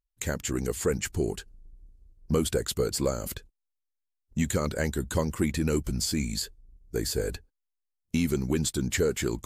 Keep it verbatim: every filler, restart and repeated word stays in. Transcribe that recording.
capturing a French port. Most experts laughed. "You can't anchor concrete in open seas," they said. Even Winston Churchill